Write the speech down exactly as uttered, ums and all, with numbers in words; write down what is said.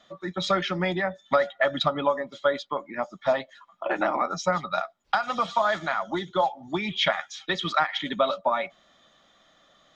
for social media, like every time you log into Facebook, you have to pay. I don't know, I like the sound of that. At number five now, we've got WeChat. This was actually developed by